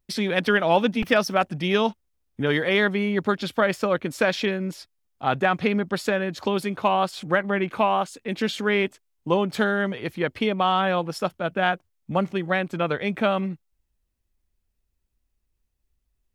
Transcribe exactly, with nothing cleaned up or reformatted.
So you enter in all the details about the deal, you know, your A R V, your purchase price, seller concessions, uh, down payment percentage, closing costs, rent ready costs, interest rate, loan term, if you have P M I, all the stuff about that, monthly rent and other income.